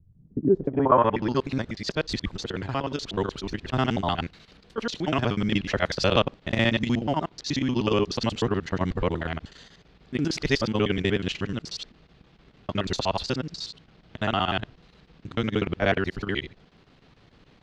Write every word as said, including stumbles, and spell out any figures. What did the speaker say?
First, we don't have a media track set up, and we want to load some sort of return program. In this case, I'm loading data instruments. There's soft sentence, and I'm going to go to battery free.